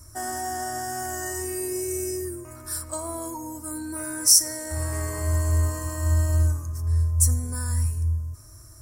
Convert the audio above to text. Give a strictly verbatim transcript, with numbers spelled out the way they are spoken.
Over myself tonight.